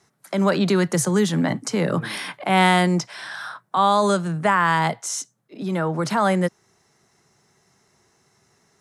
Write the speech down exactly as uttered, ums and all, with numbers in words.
and what you do with disillusionment too. And all of that, you know, we're telling the